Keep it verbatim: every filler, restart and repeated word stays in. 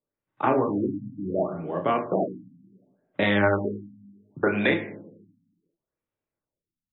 I want to learn more and more about that. And the next